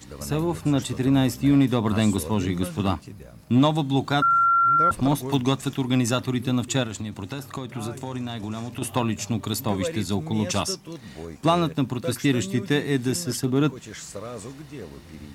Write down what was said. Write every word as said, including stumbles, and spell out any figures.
Севов на четиринайсети юни. Добър ден, госпожи и господа. Нова блокада в мост подготвят организаторите на вчерашния протест, който затвори най-голямото столично кръстовище за около час. Планът на протестиращите е да се съберат